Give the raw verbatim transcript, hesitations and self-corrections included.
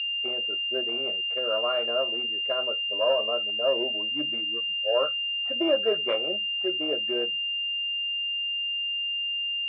Kansas City and Carolina. Leave your comments below and let me know who will you be rooting for. Should be a good game. Should be a good